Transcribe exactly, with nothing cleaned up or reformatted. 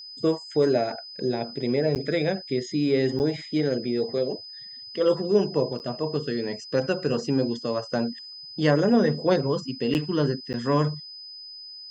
fue la, la primera entrega, que sí es muy fiel al videojuego, que lo jugué un poco, tampoco soy un experto, pero sí me gustó bastante. Y hablando de juegos y películas de terror,